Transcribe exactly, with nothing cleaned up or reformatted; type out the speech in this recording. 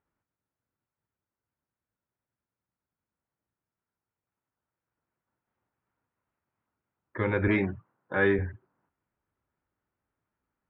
كنا نادرين. ايوه.